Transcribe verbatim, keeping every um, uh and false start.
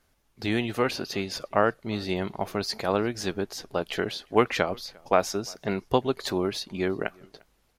The university's art museum offers gallery exhibits, lectures, workshops, classes and public tours year-round.